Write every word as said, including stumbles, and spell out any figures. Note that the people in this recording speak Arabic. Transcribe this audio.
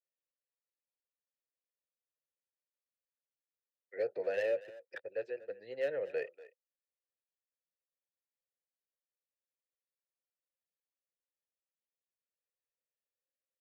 بجد والله، يعني هي بتخليها زي البنزين يعني ولا ايه؟